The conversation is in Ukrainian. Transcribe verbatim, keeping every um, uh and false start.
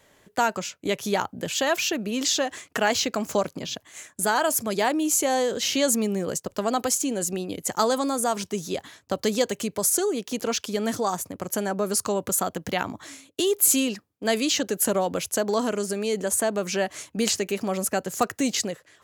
Також, як я, дешевше, більше, краще, комфортніше. Зараз моя місія ще змінилась, тобто вона постійно змінюється, але вона завжди є. Тобто є такий посил, який трошки є негласний, про це не обов'язково писати прямо. І ціль. Навіщо ти це робиш? Це блогер розуміє для себе вже більш таких, можна сказати, фактичних